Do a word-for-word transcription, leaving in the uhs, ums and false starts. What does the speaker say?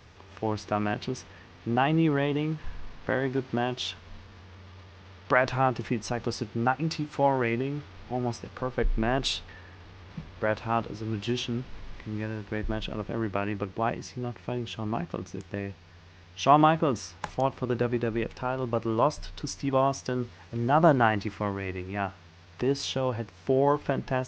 four star matches. ninety rating, very good match. Bret Hart defeats Cyclops with ninety-four rating, almost a perfect match. Bret Hart is a magician, can get a great match out of everybody, but why is he not fighting Shawn Michaels if they... Shawn Michaels fought for the W W F title but lost to Steve Austin, another ninety-four rating. Yeah, this show had four fantastic